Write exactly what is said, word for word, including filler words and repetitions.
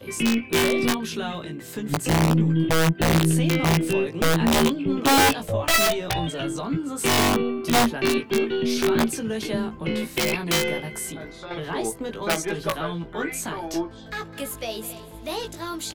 ist Weltraumschlau in fünfzehn Minuten. In zehn neuen Folgen erkunden und erforschen wir unser Sonnensystem, die Planeten, schwarze Löcher und ferne Galaxien. Reist mit uns durch Raum und Zeit. Abgespaced. Weltraumschlau.